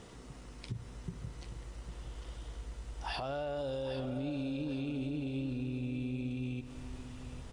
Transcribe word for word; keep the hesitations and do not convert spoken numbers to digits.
حميم